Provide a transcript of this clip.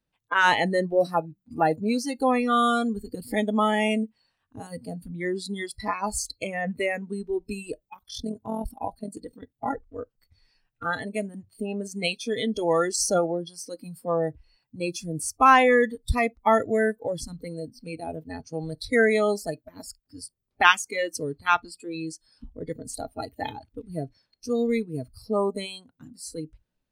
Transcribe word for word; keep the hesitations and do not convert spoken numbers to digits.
Uh, and then we'll have live music going on with a good friend of mine, uh, again, from years and years past. And then we will be auctioning off all kinds of different artwork. Uh, and again, the theme is nature indoors. So we're just looking for nature-inspired type artwork or something that's made out of natural materials like bas- baskets or tapestries or different stuff like that. But we have jewelry, we have clothing, obviously